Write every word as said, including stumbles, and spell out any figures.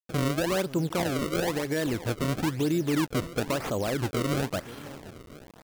थंय गेल्यार तुमकां वेगळ्या वेगळ्या लेखकांची बरी बरी पुस्तकां सवाय भितर मेळटात.